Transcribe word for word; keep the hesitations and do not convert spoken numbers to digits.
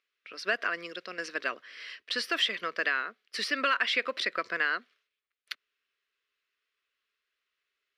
rozved, ale nikdo to nezvedal. Přesto všechno teda, což jsem byla až jako překvapená,